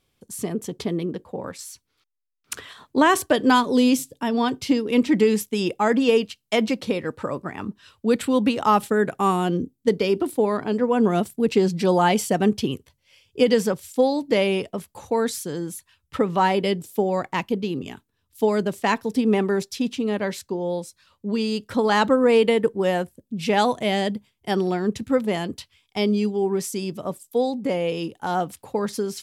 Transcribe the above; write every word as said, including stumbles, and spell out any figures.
since attending the course. Last but not least, I want to introduce the R D H Educator Program, which will be offered on the day before Under One Roof, which is July seventeenth. It is a full day of courses provided for academia. For the faculty members teaching at our schools, we collaborated with Gel Ed and Learn to Prevent, and you will receive a full day of courses